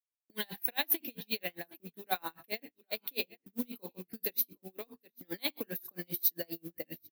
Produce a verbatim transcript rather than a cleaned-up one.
Una frase che gira nella cultura hacker è che l'unico computer sicuro non è quello sconnesso da internet,